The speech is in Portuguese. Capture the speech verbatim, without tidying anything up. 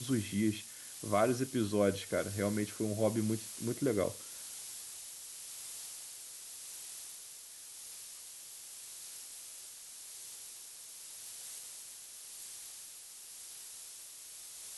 os dias, vários episódios, cara. Realmente foi um hobby muito, muito legal.